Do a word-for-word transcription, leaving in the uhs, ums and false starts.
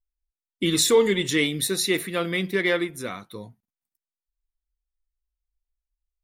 Il sogno di James si è finalmente realizzato.